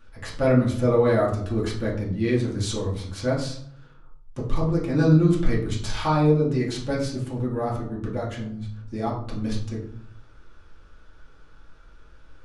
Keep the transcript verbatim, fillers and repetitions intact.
Experiments fell away after two expected years of this sort of success. The public and then the newspapers, tired of the expensive photographic reproductions, the optimistic